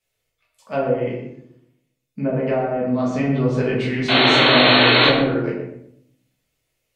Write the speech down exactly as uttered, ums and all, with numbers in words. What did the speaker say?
I met a guy in Los Angeles that introduced me to someone in Denver.